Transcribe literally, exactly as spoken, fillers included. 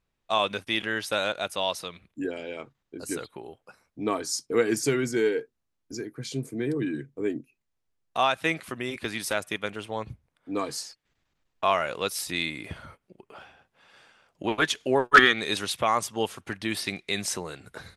Oh, in the theaters. That that's awesome. Yeah, yeah, it's That's good. so cool. Nice. Wait, so is it is it a question for me or you? I think. Uh, I think for me, because you just asked the Avengers one. Nice. All right, let's see. Which organ is responsible for producing insulin?